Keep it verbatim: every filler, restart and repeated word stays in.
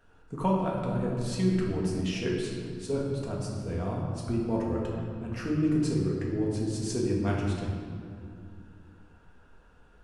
The compact I had pursued towards these ships, circumstanced as they are, has been moderate and truly considerate towards His Sicilian Majesty.